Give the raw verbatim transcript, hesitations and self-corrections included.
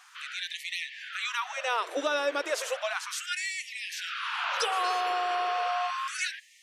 Hay una buena jugada de Matías, es un golazo. ¡Suárez! ¡Gol!